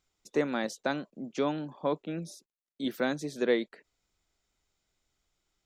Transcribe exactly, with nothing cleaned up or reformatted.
En el tema están John Hawkins y Francis Drake.